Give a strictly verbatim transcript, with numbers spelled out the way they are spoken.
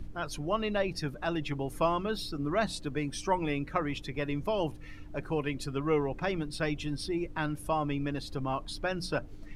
That's one in eight of eligible farmers, and the rest are being strongly encouraged to get involved, according to the Rural Payments Agency and Farming Minister Mark Spencer.